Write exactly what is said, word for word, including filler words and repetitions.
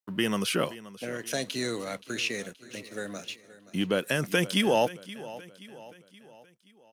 for being on the show. Eric, thank you. I appreciate it. Thank you very much. You bet. And thank you all.